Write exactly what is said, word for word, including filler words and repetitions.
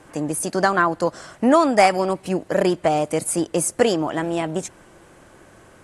investito da un'auto non devono più ripetersi. Esprimo la mia